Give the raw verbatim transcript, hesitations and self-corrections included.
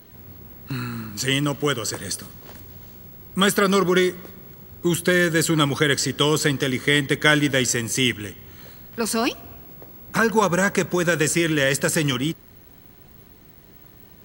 Sí, no puedo hacer esto. Maestra Norbury, usted es una mujer exitosa, inteligente, cálida y sensible. ¿Lo soy? Algo habrá que pueda decirle a esta señorita.